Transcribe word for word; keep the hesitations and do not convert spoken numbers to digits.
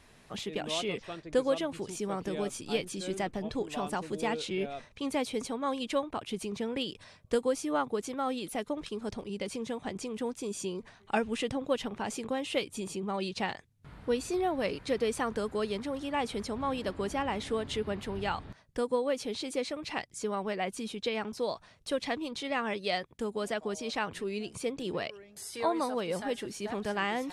时表示，德国政府希望德国企业继续在本土创造附加值，并在全球贸易中保持竞争力。德国希望国际贸易在公平和统一的竞争环境中进行，而不是通过惩罚性关税进行贸易战。维希认为，这对像德国严重依赖全球贸易的国家来说至关重要。德国为全世界生产，希望未来继续这样做。就产品质量而言，德国在国际上处于领先地位。欧盟委员会主席冯德莱恩